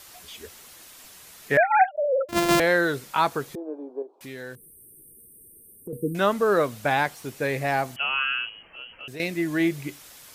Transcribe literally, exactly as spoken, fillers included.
this year. Yeah, there's opportunity this year. But the number of backs that they have, as Andy Reid